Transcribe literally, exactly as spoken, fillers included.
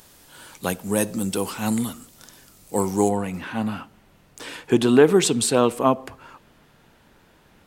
like Redmond O'Hanlon or Roaring Hannah, who delivers himself up